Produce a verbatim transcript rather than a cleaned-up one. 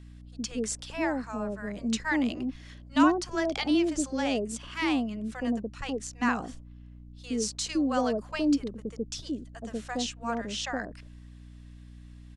He takes care, however, in turning, not to let any of his legs hang in front of the pike's mouth. He is too well acquainted with the teeth of the freshwater shark.